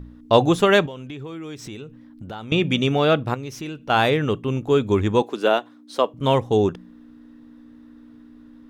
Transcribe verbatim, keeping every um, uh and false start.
অগোচৰে বন্দী হৈ ৰৈছিল দামী বিনিময়ত ভাঙিছিল তাইৰ নতুনকৈ গঢ়িব খোজা স্বপ্নৰ সৌধ